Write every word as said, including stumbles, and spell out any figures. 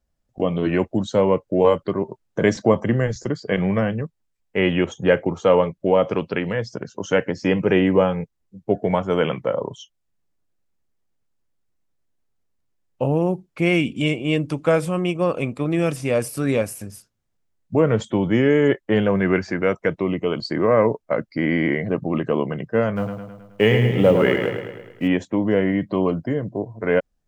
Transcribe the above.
Cuando yo cursaba cuatro, tres cuatrimestres en un año, ellos ya cursaban cuatro trimestres, o sea que siempre iban un poco más adelantados. Ok, y, y en tu caso, amigo, ¿en qué universidad estudiaste? Bueno, estudié en la Universidad Católica del Cibao, aquí en República Dominicana, en La Vega, y estuve ahí todo el tiempo.